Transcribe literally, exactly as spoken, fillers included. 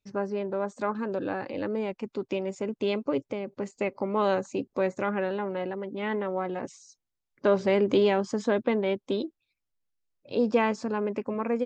vas viendo, vas trabajando la, en la medida que tú tienes el tiempo y te, pues, te acomodas y puedes trabajar a la una de la mañana o a las doce del día, o sea, eso depende de ti y ya es solamente como rellenar